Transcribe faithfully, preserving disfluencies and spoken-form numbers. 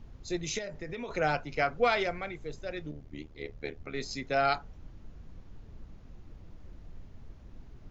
sedicente democratica, guai a manifestare dubbi e perplessità.